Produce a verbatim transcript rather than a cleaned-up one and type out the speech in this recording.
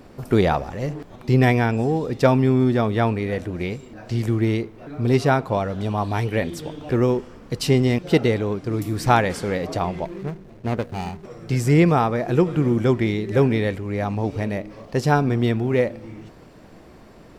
တွေ့ရပါတယ်ဒီနိုင်ငံကိုအကြောင်းမျိုးမျိုးကြောင့်ရောက်နေတဲ့လူတွေဒီလူတွေမလေးရှားခေါ်တော့မြန်မာ migrants ပေါ့သူတို့အချင်းချင်းဖြစ်တယ်လို့သူတို့ယူဆတယ်ဆိုတဲ့အကြောင်းပေါ့နောက်တစ်ခါဒီဈေးမှာပဲအလုပ်တူတူလုပ်တွေလုပ်နေတဲ့လူတွေကမဟုတ်ဘဲနဲ့တခြားမမြင်ဘူးတဲ့